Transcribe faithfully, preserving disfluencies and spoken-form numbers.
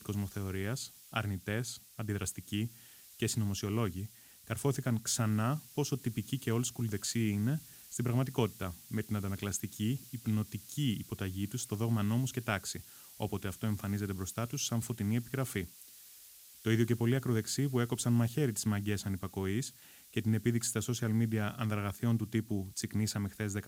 κοσμοθεωρίας, αρνητές, αντιδραστικοί και συνωμοσιολόγοι καρφώθηκαν ξανά πόσο τυπική και old school δεξιοί είναι στην πραγματικότητα, με την αντανακλαστική, υπνοτική υποταγή τους στο δόγμα νόμους και τάξη, όποτε αυτό εμφανίζεται μπροστά τους σαν φωτεινή επιγραφή. Το ίδιο και πολλοί ακροδεξιοί που έκοψαν μαχαίρι τις μαγκές ανυπακοής και την επίδειξη στα social media ανδραγαθειών του τύπου «Τσικνήσαμε χθες